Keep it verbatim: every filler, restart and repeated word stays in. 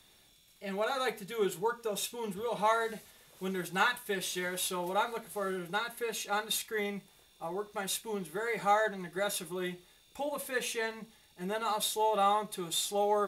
And what I like to do is work those spoons real hard when there's not fish there. So what I'm looking for is there's not fish on the screen. I'll work my spoons very hard and aggressively, pull the fish in, and then I'll slow down to a slower